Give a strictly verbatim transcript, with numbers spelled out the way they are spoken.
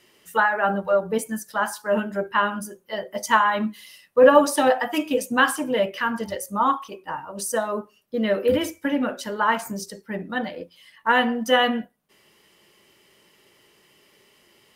fly around the world business class for a hundred pounds a, a time. But also, I think it's massively a candidate's market now. So, you know, it is pretty much a license to print money. And um,